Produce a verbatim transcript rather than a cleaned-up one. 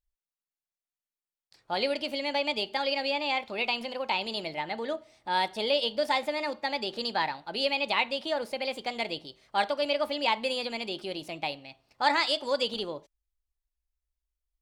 Hollywood की फिल्में भाई मैं देखता हूँ, लेकिन अभी है ना यार थोड़े टाइम से मेरे को टाइम ही नहीं मिल रहा। मैं बोलूँ चले एक दो साल से मैं ना उतना मैं देख ही नहीं पा रहा हूँ। अभी ये मैंने जाट देखी और उससे पहले सिकंदर देखी, और तो कोई मेरे को फिल्म याद भी नहीं है जो मैंने देखी हो रिसेंट टाइम में। और हाँ, एक वो देखी थी, वो